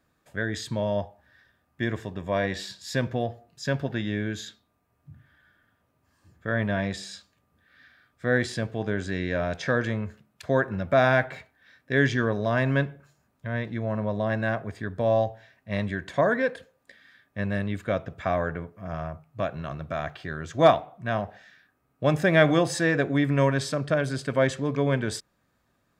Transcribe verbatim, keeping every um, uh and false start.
Very small, beautiful device. Simple, simple to use. Very nice. Very simple. There's a uh, charging port in the back. There's your alignment. All right, you want to align that with your ball and your target. And then you've got the power to, uh, button on the back here as well. Now, one thing I will say that we've noticed, sometimes this device will go into